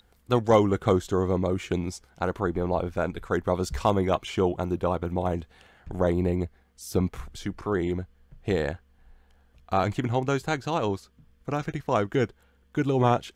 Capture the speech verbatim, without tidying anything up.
the roller coaster of emotions at a premium live event. The Creed brothers coming up short and the Diamond Mine reigning some supreme here. Uh, and keeping hold of those tag titles for nine fifty-five. Good. Good little match.